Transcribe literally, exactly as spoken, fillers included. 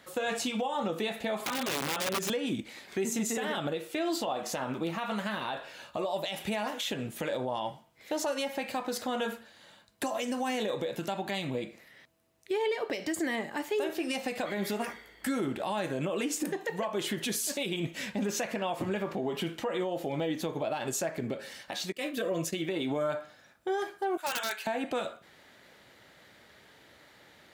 thirty-one of the F P L family. My name is Lee. This is Sam, and it feels like, Sam, that we haven't had a lot of F P L action for a little while. It feels like the F A Cup has kind of got in the way a little bit of the double game week. Yeah, a little bit, doesn't it? I think. I don't think the F A Cup games were that good either, not least the rubbish we've just seen in the second half from Liverpool, which was pretty awful. We'll maybe talk about that in a second, but actually the games that were on T V were, eh, they were kind of okay, but